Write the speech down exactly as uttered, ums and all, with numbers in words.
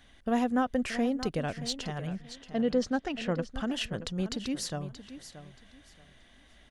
But I have not been trained to get up, Miss Channing, and it is nothing short of punishment to me to do so.